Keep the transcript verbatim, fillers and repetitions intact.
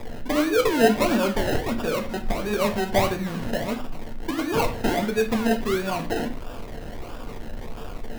But I really recognize all my character party of robotic uniforms, who did not form a different material.